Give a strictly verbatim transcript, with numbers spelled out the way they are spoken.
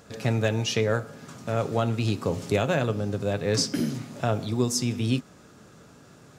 can then share uh, one vehicle. The other element of that is um, you will see vehicles